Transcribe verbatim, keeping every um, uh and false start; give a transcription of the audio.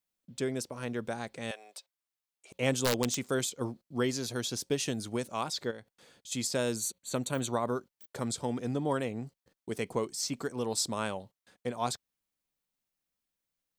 doing this behind her back. And Angela, when she first raises her suspicions with Oscar, she says, sometimes Robert comes home in the morning with a, quote, secret little smile. And Oscar